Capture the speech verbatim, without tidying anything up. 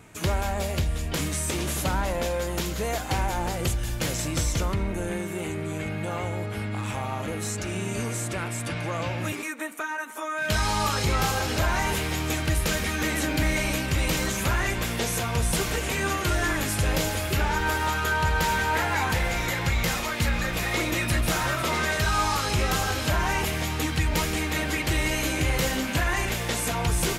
Right, you see fire in their eyes, 'cause he's stronger than you know. A heart of steel starts to grow. When you've been fighting for it all your life, you've been struggling to make things right. That's how a superhero learns to fly. Every hour, every day. When you've been fighting for it all your life, you've been working every day and night. That's how a superhero